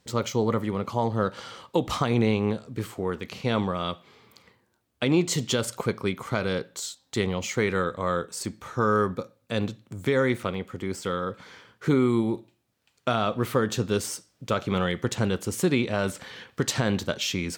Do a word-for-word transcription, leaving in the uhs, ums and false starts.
intellectual, whatever you want to call her, opining before the camera. I need to just quickly credit Daniel Schrader, our superb and very funny producer, who uh, referred to this documentary, Pretend It's a City, as pretend that she's